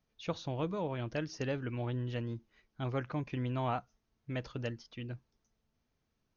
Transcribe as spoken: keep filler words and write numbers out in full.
Sur son rebord oriental s'élève le mont Rinjani, un volcan culminant à mètres d'altitude.